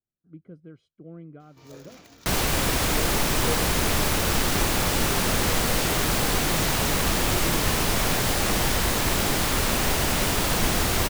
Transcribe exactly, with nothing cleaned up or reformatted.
because they're storing God's word up.